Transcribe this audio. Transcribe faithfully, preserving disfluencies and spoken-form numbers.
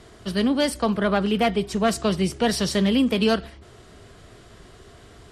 de nubes con probabilidad de chubascos dispersos en el interior